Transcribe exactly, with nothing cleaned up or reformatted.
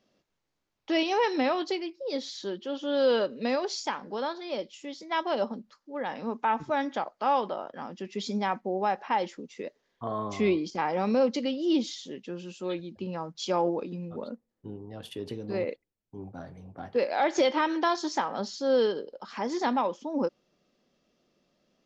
对，因为没有这个意识，就是没有想过。当时也去新加坡也很突然，因为我爸忽然找到的，然后就去新加坡外派出去，去哦，一下，然后没有这个意识，就是说一定要教我英文。嗯，要学这个东西，对明白明白。对，而且他们当时想的是，还是想把我送回。